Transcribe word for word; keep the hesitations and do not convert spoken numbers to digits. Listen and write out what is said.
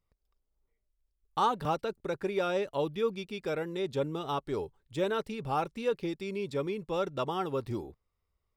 આ ઘાતક પ્રક્રિયાએ ઔદ્યોગિકીકરણને જન્મ આપ્યો, જેનાથી ભારતીય ખેતીની જમીન પર દબાણ વધ્યું.